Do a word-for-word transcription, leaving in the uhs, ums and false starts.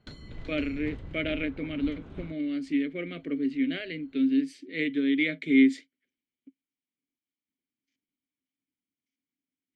para, re- para retomarlo como así de forma profesional, entonces eh, yo diría que ese.